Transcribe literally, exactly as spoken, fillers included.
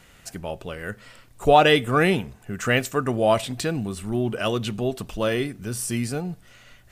basketball player. Quade Green, who transferred to Washington, was ruled eligible to play this season.